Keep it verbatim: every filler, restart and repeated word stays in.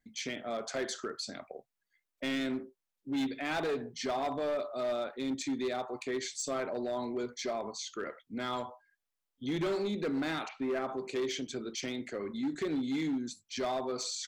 cha- uh, TypeScript sample. And we've added Java uh, into the application side along with JavaScript. Now, you don't need to match the application to the chain code. You can use JavaScript